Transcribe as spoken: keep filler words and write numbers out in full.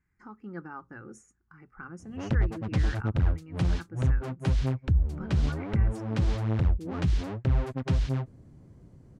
talking about those, I promise and assure you here, upcoming in some episodes. But I want to ask you, what